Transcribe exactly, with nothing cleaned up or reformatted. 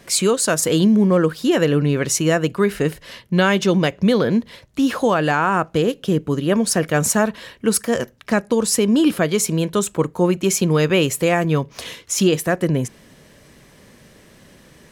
infecciosas e inmunología de la Universidad de Griffith, Nigel Macmillan, dijo a la A A P que podríamos alcanzar los catorce mil fallecimientos por COVID diecinueve este año. Si esta tendencia